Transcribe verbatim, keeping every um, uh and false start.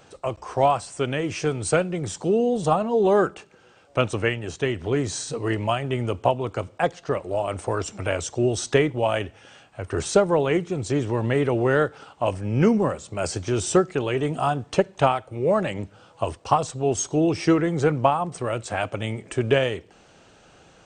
Across the nation, sending schools on alert. Pennsylvania State Police reminding the public of extra law enforcement at schools statewide after several agencies were made aware of numerous messages circulating on TikTok warning of possible school shootings and bomb threats happening today.